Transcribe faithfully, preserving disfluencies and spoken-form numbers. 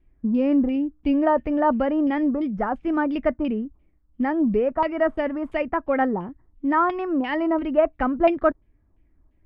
ಏನ್ರಿ ತಿಂಗ್ಳಾ ತಿಂಗ್ಳಾ ಬರೀ ನನ್ ಬಿಲ್ ಜಾಸ್ತಿ ಮಾಡ್ಲಿಕತ್ತೀರಿ. ನಂಗ್ ಬೇಕಾಗಿರೋ ಸರ್ವಿಸ್ ಸೈತ ಕೊಡಲ್ಲ. ನಾನ್ ನಿಮ್ ಮ್ಯಾಲಿನವ್ರಿಗಿ ಕಂಪ್ಲೇಂಟ್ ಕೊಡ್